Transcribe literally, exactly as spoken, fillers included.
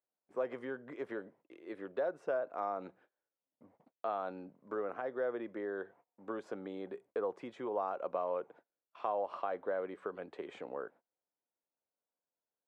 It's like if you're if you're if you're dead set on on brewing high gravity beer, brew some mead. It'll teach you a lot about how high gravity fermentation works.